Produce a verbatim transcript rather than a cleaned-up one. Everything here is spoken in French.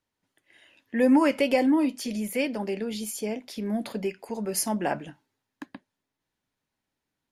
Le mot est également utilisé dans des logiciels qui montrent des courbes semblables.